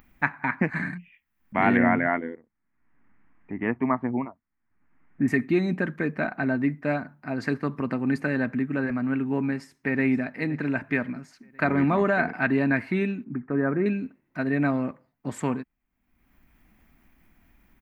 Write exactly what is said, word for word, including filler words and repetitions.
Vale, vale, Bien. vale, bro. Si quieres tú me haces una. Dice, ¿quién interpreta a la adicta al sexo protagonista de la película de Manuel Gómez Pereira, Entre las piernas? Carmen Uy, no Maura, sé. Ariana Gil, Victoria Abril, Adriana O- Osores.